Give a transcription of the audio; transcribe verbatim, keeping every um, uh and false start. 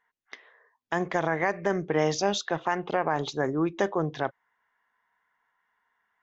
Encarregat d'empreses que fan treballs de lluita contra